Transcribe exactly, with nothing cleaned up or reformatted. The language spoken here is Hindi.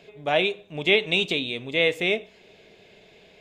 भाई मुझे नहीं चाहिए, मुझे ऐसे